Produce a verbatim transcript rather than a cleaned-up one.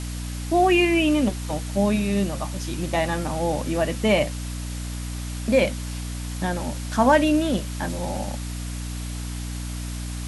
こういう犬のこういうのが欲しいみたいなのを言われて、で、あの、代わりに、あの、